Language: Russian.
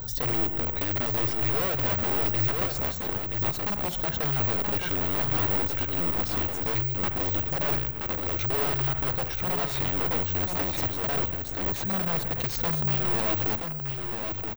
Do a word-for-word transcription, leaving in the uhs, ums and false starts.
Стереотипы бразильского для более безопасности, насколько успешно она была решена боролась с какими последствиями на позитивном уровне. Также было напротив, что Россия должна остаться в стороне, если она из Пакистана не